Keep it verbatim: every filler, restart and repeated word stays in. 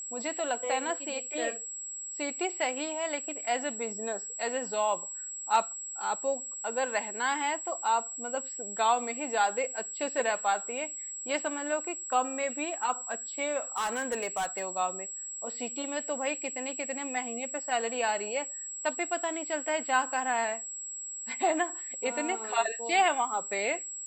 मुझे तो लगता है ना की सिटी, दिक्कत। सिटी सही है लेकिन as a business, as a job, आप आपको अगर रहना है तो आप मतलब गांव में ही ज्यादा अच्छे से रह पाती है। ये समझ लो कि कम में भी आप अच्छे आनंद ले पाते हो गांव में। और सिटी में तो भाई कितने कितने महीने पे सैलरी आ रही है, तब भी पता नहीं चलता है जा कहाँ रहा है है ना, इतने हाँ वो खर्चे हैं वहां पे।